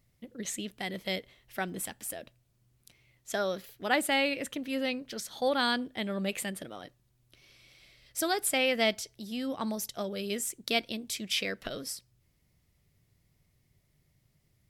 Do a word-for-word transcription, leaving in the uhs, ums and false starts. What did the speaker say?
receive benefit from this episode. So if what I say is confusing, just hold on and it'll make sense in a moment. So let's say that you almost always get into chair pose.